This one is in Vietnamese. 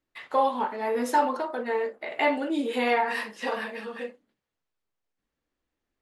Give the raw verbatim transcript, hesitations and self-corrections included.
Câu hỏi là rồi sao mà các bạn là em muốn nghỉ hè à? Trời ơi.